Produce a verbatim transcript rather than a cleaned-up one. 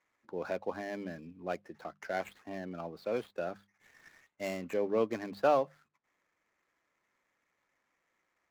will heckle him and like to talk trash to him and all this other stuff. And Joe Rogan himself